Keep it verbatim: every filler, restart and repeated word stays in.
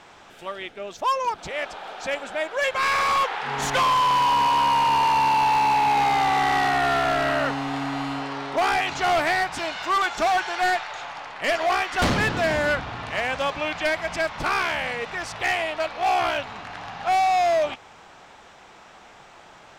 Flurry it goes, follow-up chance, save is made, rebound, score! Ryan Johansson threw it toward the net and winds up in there, and the Blue Jackets have tied this game at one. Oh!